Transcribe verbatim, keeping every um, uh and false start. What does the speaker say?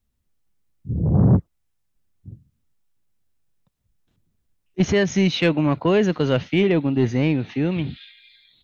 E você assiste alguma coisa com a sua filha, algum desenho, filme?